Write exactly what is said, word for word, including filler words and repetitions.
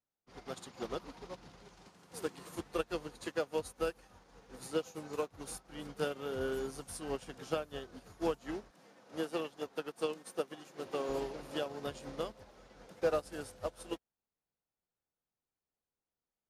piętnaście kilometrów chyba. Z takich food truckowych ciekawostek, w zeszłym roku Sprinter zepsuło się grzanie i chłodził. Niezależnie od tego, co ustawiliśmy, to wiało na zimno. Teraz jest absolutnie